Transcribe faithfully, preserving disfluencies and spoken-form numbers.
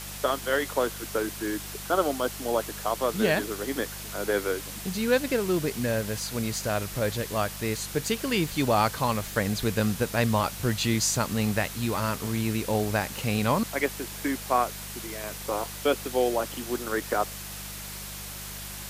So I'm very close with those dudes. It's kind of almost more like a cover than yeah. it is a remix, you know, their version. Do you ever get a little bit nervous when you start a project like this, particularly if you are kind of friends with them, that they might produce something that you aren't really all that keen on? I guess there's two parts to the answer. First of all, like, you wouldn't reach out